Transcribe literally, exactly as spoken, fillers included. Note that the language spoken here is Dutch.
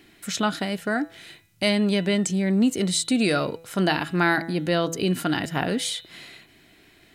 verslaggever. En je bent hier niet in de studio vandaag, maar je belt in vanuit huis.